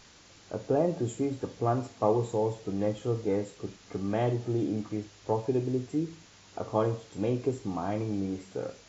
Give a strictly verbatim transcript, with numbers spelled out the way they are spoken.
A plan to switch the plant's power source to natural gas could dramatically increase profitability, according to Jamaica's mining minister.